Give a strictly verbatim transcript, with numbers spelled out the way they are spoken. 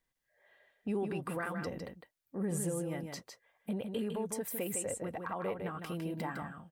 You will be grounded, resilient, and able to face it without it knocking you down.